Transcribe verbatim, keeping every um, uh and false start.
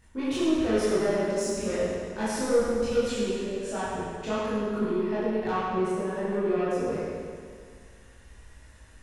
Reaching the place where Red had disappeared, I saw with intense relief and excitement Jock and the Kulu having it out less than a hundred yards away.